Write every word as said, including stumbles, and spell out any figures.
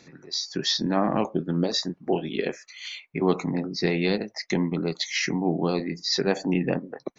telles tussna akked Mass Buḍyaf, iwakken Lezzayer ad tkemmel ad tekcem ugar deg tesraft n yidammen.